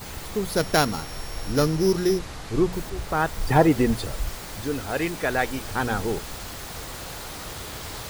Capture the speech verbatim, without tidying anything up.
को सट्टामा लङ्गुरले रुखको पात झारिदिन्छ जुन हरिणका लागि खाना हो।